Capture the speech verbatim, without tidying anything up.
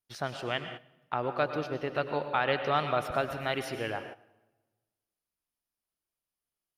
esan zuen, abokatuz betetako aretoan bazkaltzen ari zirela.